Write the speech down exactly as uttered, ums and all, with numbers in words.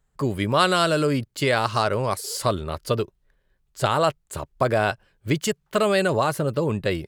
నాకు విమానాలలో ఇచ్చే ఆహారం అస్సలు నచ్చదు. చాలా చప్పగా, విచిత్రమైన వాసనతో ఉంటాయి.